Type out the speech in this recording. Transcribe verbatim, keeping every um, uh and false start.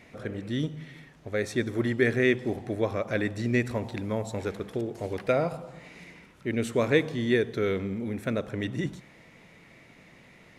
Après-midi, on va essayer de vous libérer pour pouvoir aller dîner tranquillement sans être trop en retard. Une soirée qui est, euh, ou une fin d'après-midi,